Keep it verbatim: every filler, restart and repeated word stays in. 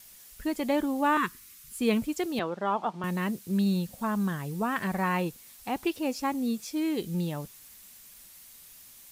เพื่อจะได้รู้ว่าเสียงที่เจ้าเหมียวร้องออกมานั้นมีความหมายว่าอะไรแอปพลิเคชันนี้ชื่อเหมียว